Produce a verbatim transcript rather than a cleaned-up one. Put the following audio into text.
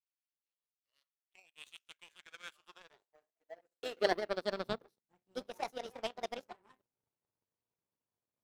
¿Es esta cosa que debe suceder? ¿Y que las voy a conocer a nosotros? ¿Y que sea así el instrumento de Cristo?